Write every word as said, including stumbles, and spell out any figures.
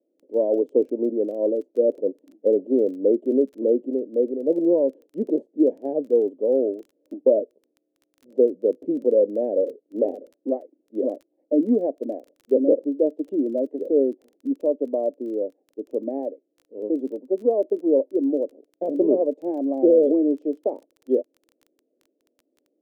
raw with social media and all that stuff. And, and again, making it, making it, making it. Don't get me wrong, you can still have those goals, but the the people that matter, matter. Right, yeah. Right. And you have to matter. Yes, that's, the, that's the key. And like I yeah. said, you talked about the uh, the traumatic, mm-hmm. physical, because we all think we are immortal. Absolutely. We don't have a timeline yeah. of when it should stop. Yeah.